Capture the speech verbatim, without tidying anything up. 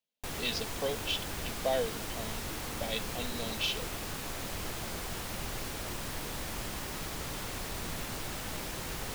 is approached and fired upon by an unknown ship.